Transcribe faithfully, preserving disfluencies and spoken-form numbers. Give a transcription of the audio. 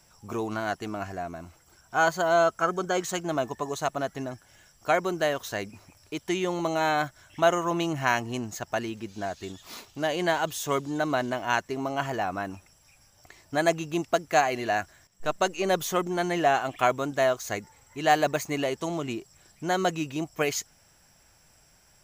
grow ng ating mga halaman. Uh, sa carbon dioxide naman, kung pag-usapan natin ng carbon dioxide, ito yung mga maruruming hangin sa paligid natin na inaabsorb naman ng ating mga halaman na nagiging pagkain nila. Kapag inabsorb na nila ang carbon dioxide, ilalabas nila itong muli na magiging fresh